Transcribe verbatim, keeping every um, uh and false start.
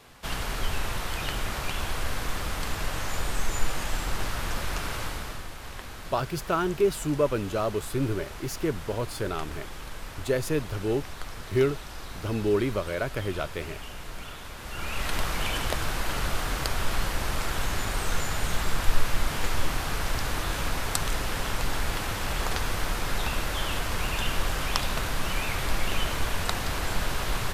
پاکستان کے صوبہ پنجاب و سندھ میں اس کے بہت سے نام ہیں جیسے دھبوک، دھڑ، دھمبوڑی وغیرہ کہے جاتے ہیں۔